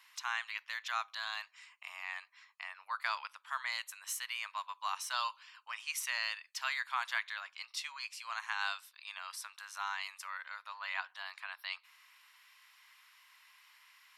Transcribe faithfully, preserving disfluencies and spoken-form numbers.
time to get their job done and and work out with the permits and the city and blah blah blah. So when he said, tell your contractor like in two weeks you want to have, you know, some designs or, or the layout done kind of thing,